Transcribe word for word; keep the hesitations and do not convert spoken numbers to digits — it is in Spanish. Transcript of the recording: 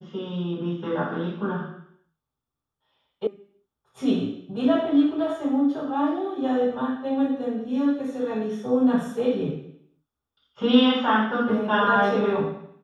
Si viste la película. Sí, vi la película hace muchos años y además tengo entendido que se realizó una serie Sí, exacto, que eh, por está en, H B O.